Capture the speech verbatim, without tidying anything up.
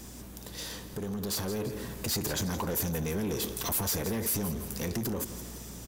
Pero hemos de saber que si tras una corrección de niveles o fase de reacción el título